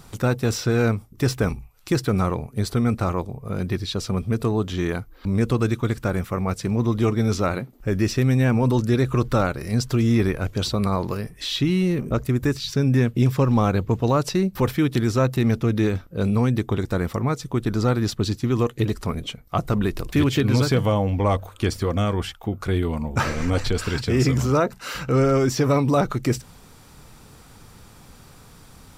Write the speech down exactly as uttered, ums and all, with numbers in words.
Rezultate să testăm chestionarul, instrumentarul de recensământ, metodologia, metoda de colectare informației, modul de organizare, de asemenea modul de recrutare, instruire a personalului și activități ce sunt de informare a populației, vor fi utilizate metode noi de colectare a informației cu utilizarea dispozitivelor electronice, a tabletelor. Deci utilizate... nu se va umbla cu chestionarul și cu creionul în acest recensământ. Exact, se va umbla cu chestionarul.